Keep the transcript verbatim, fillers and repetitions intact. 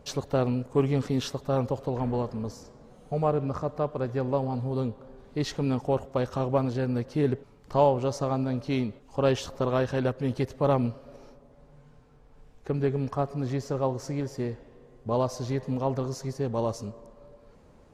кыйынчылыктарын, көрген кыйынчылыктарын токтолгон болатынбыз. Омар ибн Хаттаб радиаллаху анхудун эч кимден коркпай Кагбанын жанына келип, тавап жасагандан кийин Курайштыктарга айкайлап, мен кетип барамын. Кимде ким катыны жесир калгысы келсе, баласы жетим калдыргысы келсе баласын